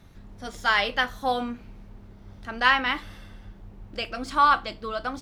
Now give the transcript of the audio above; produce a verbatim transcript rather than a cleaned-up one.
สดใสแต่คมทำได้ไหมเด็กต้องชอบเด็กดูแล้วต้อง